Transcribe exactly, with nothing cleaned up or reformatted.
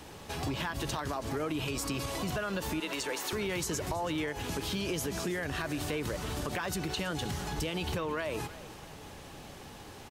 We have to talk about Brody Hasty. He's been undefeated. He's raced three races all year, but he is the clear and heavy favorite. But guys who could challenge him, Danny Kilray,